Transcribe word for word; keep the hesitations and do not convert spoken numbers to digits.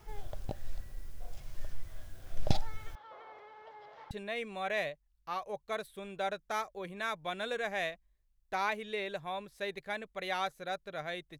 नहि मरय आ ओकर सुन्दरता ओहिना बनल रहय, ताहि लेल हम सदिखन प्रयासरत रहैत छी।